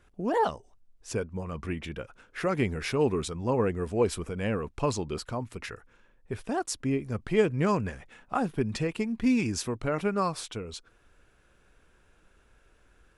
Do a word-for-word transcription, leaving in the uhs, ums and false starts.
"Well," said Monna Brigida, shrugging her shoulders and lowering her voice with an air of puzzled discomfiture, "if that's being a Piagnone, I've been taking peas for paternosters."